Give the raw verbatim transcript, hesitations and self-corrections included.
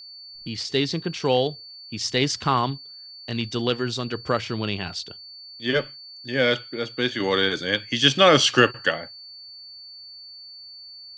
He stays in control. He stays calm, and he delivers under pressure when he has to. Yep. Yeah, that's, that's basically what it is, man. He's just not a script guy.